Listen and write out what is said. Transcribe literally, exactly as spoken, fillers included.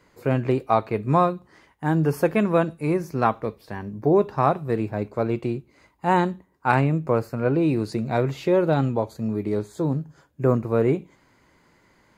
friendly arcade mug, and the second one is laptop stand. Both are very high quality and I am personally using. I will share the unboxing video soon, don't worry.